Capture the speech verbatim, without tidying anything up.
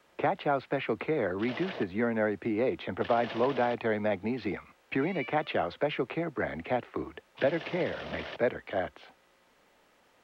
Cat Chow Special Care reduces urinary pH and provides low dietary magnesium. Purina Cat Chow Special Care brand cat food. Better care makes better cats.